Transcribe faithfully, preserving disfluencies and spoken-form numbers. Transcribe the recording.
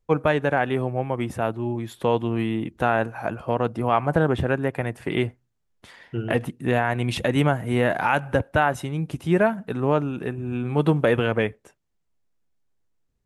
كل بقى يدار عليهم، هما بيساعدوه يصطادوا ي- بتاع الح- الحوارات دي. هو عامة البشرية اللي هي كانت في ايه، مم. أدي يعني مش قديمة، هي عدى بتاع سنين كتيرة اللي هو ال- المدن بقت غابات.